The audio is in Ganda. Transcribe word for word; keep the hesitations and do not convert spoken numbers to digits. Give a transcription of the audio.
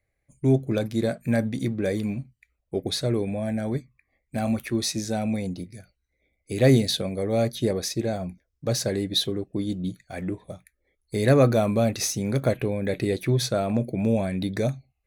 olw'okulagira Nnabbi Ibulayimu okusala omwana we n'amukyusizaamu endiga, era y'ensonga lwaki Abasiraamu basala ebisolo ku Yidi Aduha, era bagamba nti singa Katonda teyakyusaamu kumuwa ndiga